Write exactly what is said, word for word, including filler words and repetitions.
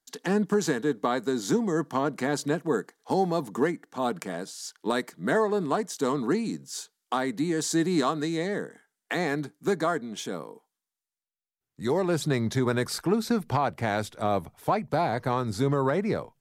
and presented by the Zoomer Podcast Network, home of great podcasts like Marilyn Lightstone Reads, Idea City on the Air, and The Garden Show. You're listening to an exclusive podcast of Fight Back on Zoomer Radio,